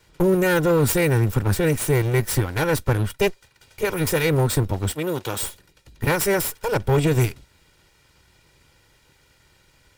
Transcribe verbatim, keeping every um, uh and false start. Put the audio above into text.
Una docena de informaciones seleccionadas para usted que realizaremos en pocos minutos, gracias al apoyo de